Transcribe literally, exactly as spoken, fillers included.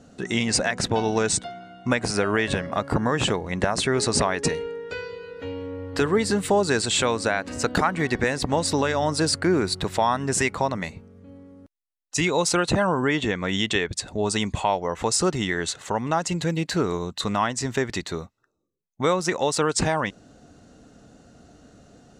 in its export list makes the region a commercial industrial society. The reason for this shows that the country depends mostly on these goods to fund its economy. The authoritarian regime of Egypt was in power for thirty years from nineteen twenty-two to nineteen fifty-two, while the authoritarian